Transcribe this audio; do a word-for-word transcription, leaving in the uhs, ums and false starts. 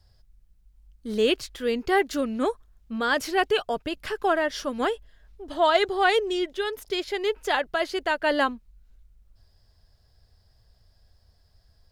Late ট্রেনটার জন্য মাঝরাতে অপেক্ষা করার সময় ভয়ে ভয়ে নির্জন স্টেশনের চারপাশে তাকালাম।